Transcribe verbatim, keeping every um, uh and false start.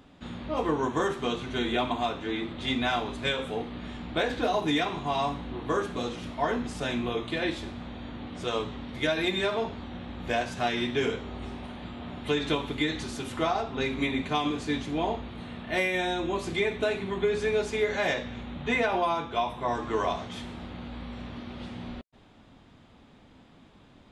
Well, the reverse buster to a Yamaha G, G nine was helpful. Basically, all the Yamaha reverse busters are in the same location. So, if you got any of them, that's how you do it. Please don't forget to subscribe, leave me any comments that you want. And once again, thank you for visiting us here at D I Y Golf Cart Garage.